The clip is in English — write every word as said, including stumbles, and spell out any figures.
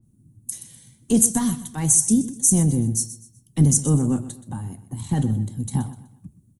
It's backed by steep sand dunes and is overlooked by the Headland Hotel.